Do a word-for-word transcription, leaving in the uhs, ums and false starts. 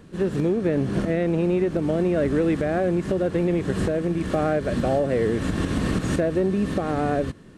Just moving, and he needed the money like really bad, and he sold that thing to me for seventy-five doll hairs. seventy-five